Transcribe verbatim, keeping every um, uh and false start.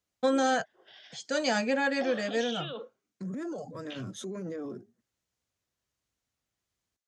そんな、人にあげられるレベルなの？売れんのかね、すごいね。